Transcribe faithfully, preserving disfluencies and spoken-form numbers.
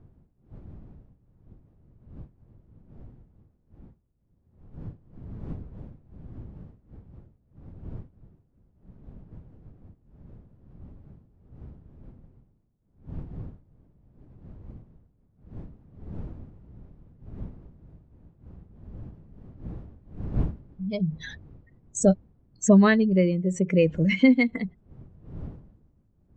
So- somos el ingrediente secreto.